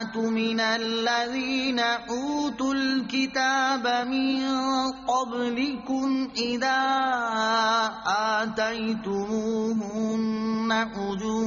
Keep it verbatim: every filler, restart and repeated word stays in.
من الذين أوتوا الكتاب من قبلكم إذا آتيتموهن أجورهن